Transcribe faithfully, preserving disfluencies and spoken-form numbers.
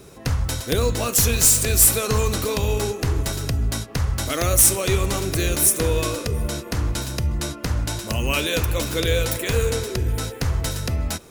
Вел под шестисторонку про свое нам детство. Малолетка в клетке